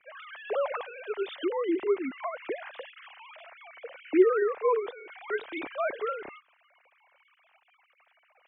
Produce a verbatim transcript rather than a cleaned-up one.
to the Story Movie Podcast. Here are your hosts, Christy Cypress